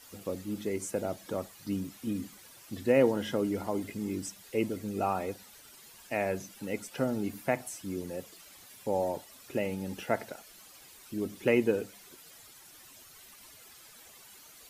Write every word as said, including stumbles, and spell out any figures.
for D J Setup dot D E. And today I want to show you how you can use Ableton Live as an external effects unit for playing in Traktor. You would play the